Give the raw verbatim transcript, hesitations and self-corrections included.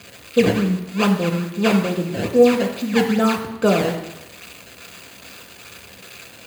Higgins rumbled and grumbled and swore that he would not go.